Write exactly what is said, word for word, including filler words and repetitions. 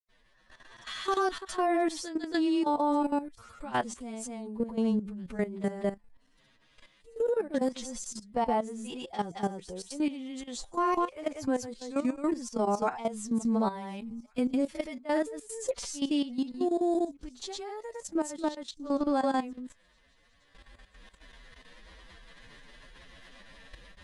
How tiresome you are, cried Sanguine Brenda. You're just as bad as the others. It is just quite as much yours are as mine. And if it doesn't succeed, you'll be just as much blamed.